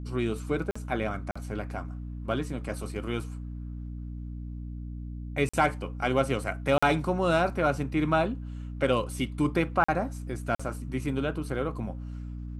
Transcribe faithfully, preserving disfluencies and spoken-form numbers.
ruidos fuertes a levantarse de la cama, ¿vale? Sino que asocie ruidos... Exacto, algo así, o sea, te va a incomodar, te va a sentir mal, pero si tú te paras, estás diciéndole a tu cerebro como,